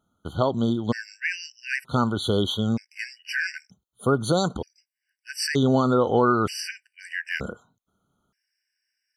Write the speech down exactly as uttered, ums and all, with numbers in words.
have helped me learn real-life conversation in German. For example, let's say you wanted to order soup with your dinner.